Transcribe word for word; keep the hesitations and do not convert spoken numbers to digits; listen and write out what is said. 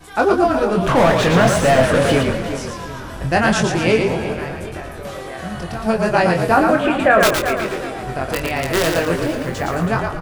I will go to the porch and rest there for a few minutes, and then I shall be able to tell her that I had done what she chose, without any idea that it would take her challenge up.